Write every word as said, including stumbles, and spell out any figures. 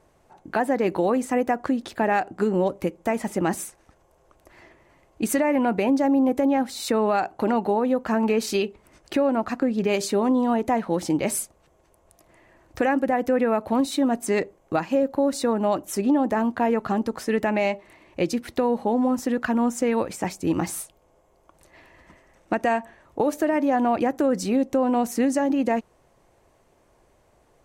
ガザで合意された区域から軍を撤退させます。イスラエルのベンジャミン・ネタニヤフ首相はこの合意を歓迎し、今日の閣議で承認を得たい方針です。トランプ大統領は今週末、和平交渉の次の段階を監督するため、エジプトを訪問する可能性を示唆しています。また、オーストラリアの野党自由党のスーザン・リー代